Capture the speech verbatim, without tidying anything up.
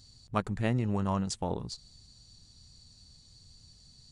My companion went on as follows.